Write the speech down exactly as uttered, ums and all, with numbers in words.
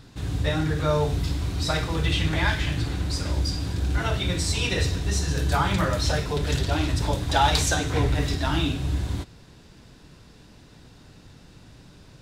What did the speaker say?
They undergo cycloaddition reactions with themselves. I don't know if you can see this, but this is a dimer of cyclopentadiene. It's called dicyclopentadiene.